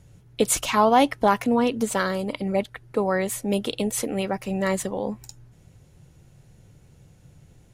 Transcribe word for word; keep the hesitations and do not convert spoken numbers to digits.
Its cow-like black-and-white design and red doors make it instantly recognizable.